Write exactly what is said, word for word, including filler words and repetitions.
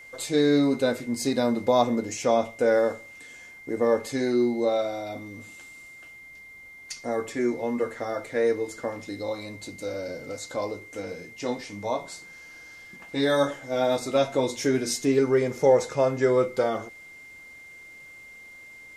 Two, then if you can see down the bottom of the shot there, we have our two um, our two undercar cables currently going into the, let's call it the junction box here. Uh, so that goes through the steel reinforced conduit there.